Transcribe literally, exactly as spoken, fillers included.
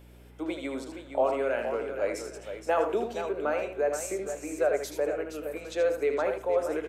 to be used on your Android devices. Now do keep in mind that since these are experimental features, they might cause a little